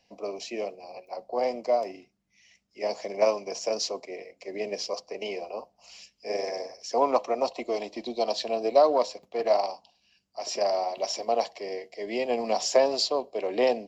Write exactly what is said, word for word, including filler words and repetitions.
producido en la, en la cuenca y, y han generado un descenso que, que viene sostenido, ¿no? Eh, según los pronósticos del Instituto Nacional del Agua, se espera hacia las semanas que, que vienen un ascenso, pero lento,